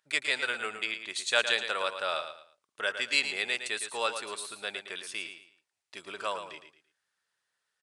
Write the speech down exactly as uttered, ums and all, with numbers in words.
ఆరోగ్య కేంద్రం నుండి డిశ్చార్జ్ అయిన తర్వాత ప్రతిదీ నేనే చేసుకోవాల్సి వస్తుందని తెలిసి దిగులుగా ఉంది.